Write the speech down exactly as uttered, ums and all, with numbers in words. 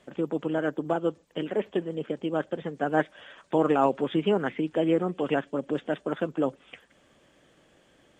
El Partido Popular ha tumbado el resto de iniciativas presentadas por la oposición. Así cayeron pues las propuestas, por ejemplo,